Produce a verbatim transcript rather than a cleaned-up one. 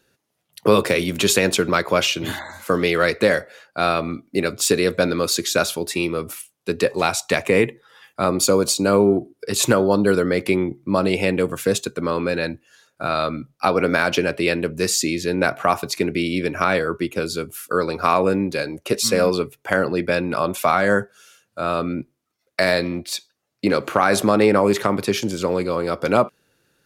Well, okay, you've just answered my question for me right there. Um, you know, City have been the most successful team of the de- last decade. Um, so it's no it's no wonder they're making money hand over fist at the moment. And um, I would imagine at the end of this season, that profit's going to be even higher because of Erling Haaland, and kit sales mm-hmm. have apparently been on fire. Um, and, you know, prize money in all these competitions is only going up and up.